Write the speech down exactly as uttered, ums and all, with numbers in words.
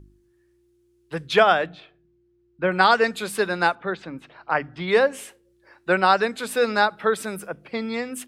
the judge. They're not interested in that person's ideas. They're not interested in that person's opinions